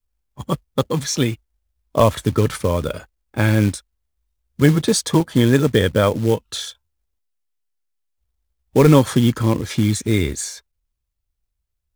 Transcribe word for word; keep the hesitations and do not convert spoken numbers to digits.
obviously after The Godfather, and we were just talking a little bit about what what an offer you can't refuse is.